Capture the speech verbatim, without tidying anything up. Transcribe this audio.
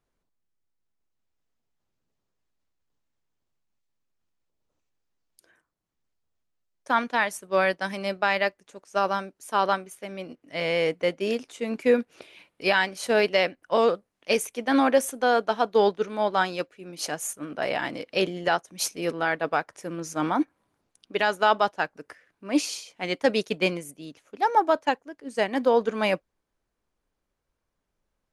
Tam tersi bu arada hani bayraklı çok sağlam sağlam bir zemin e, de değil. Çünkü yani şöyle o eskiden orası da daha doldurma olan yapıymış aslında yani ellili altmışlı yıllarda baktığımız zaman. Biraz daha bataklıkmış. Hani tabii ki deniz değil full ama bataklık üzerine doldurma